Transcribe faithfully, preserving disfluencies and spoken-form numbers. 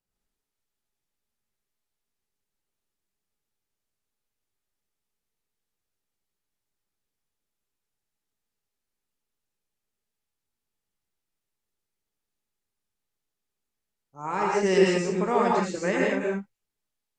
Ah, e você seguiu por onde? Você lembra?